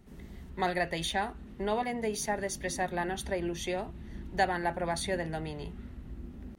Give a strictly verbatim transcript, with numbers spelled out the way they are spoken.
Malgrat això, no volem deixar d'expressar la nostra il·lusió davant l'aprovació del domini.